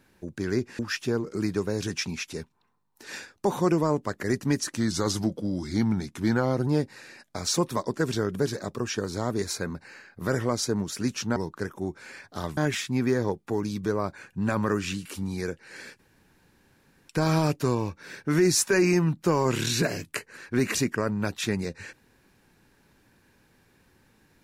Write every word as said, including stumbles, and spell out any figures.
Koupili pouštěl lidové řečniště. Pochodoval pak rytmicky za zvuků hymny k vinárně a sotva otevřel dveře a prošel závěsem, vrhla se mu slična do krku a vášnivě ho políbila na mroží knír. Táto, vy jste jim to řek, vykřikla nadšeně.